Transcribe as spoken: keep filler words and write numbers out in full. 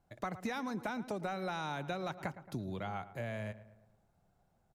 Partiamo intanto dalla, dalla cattura. Eh,